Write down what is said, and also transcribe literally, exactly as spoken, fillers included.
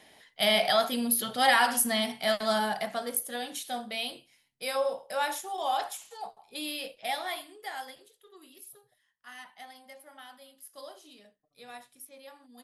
É, ela tem muitos doutorados, né? Ela é palestrante também. Eu, eu acho ótimo. E ela ainda, além de tudo isso, a- ela ainda é formada em psicologia. Eu acho que seria muito